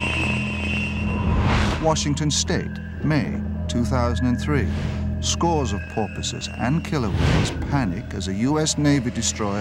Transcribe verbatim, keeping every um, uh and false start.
Washington State, May two thousand three. Scores of porpoises and killer whales panic as a U S Navy destroyer